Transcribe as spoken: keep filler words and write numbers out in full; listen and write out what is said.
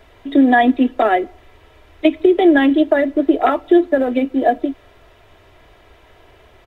to ninety-five. sixty ਤੇ ninety-five ਤੁਸੀਂ ਆਪ ਚੂਜ਼ ਕਰੋਗੇ ਕਿ ਅਸੀਂ